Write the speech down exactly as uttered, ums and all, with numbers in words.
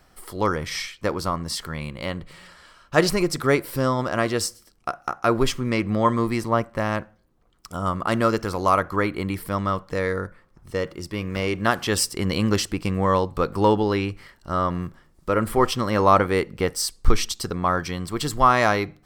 flourish that was on the screen. And I just think it's a great film, and I just I, I wish we made more movies like that. Um, I know that there's a lot of great indie film out there that is being made, not just in the English-speaking world, but globally. Um, but unfortunately, a lot of it gets pushed to the margins, which is why I